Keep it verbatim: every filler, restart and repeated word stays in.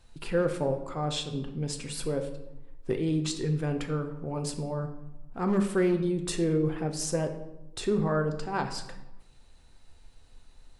"Be careful," cautioned Mister Swift, the aged inventor, once more. "I'm afraid you two have set too hard a task."